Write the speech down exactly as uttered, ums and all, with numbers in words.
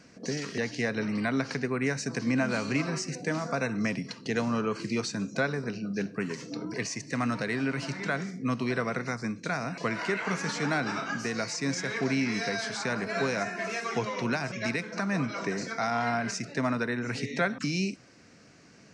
ya que al eliminar las categorías se termina de abrir el sistema para el mérito, que era uno de los objetivos centrales del, del proyecto. El sistema notarial y registral no tuviera barreras de entrada. Cualquier profesional de las ciencias jurídicas y sociales pueda postular directamente al sistema notarial y registral y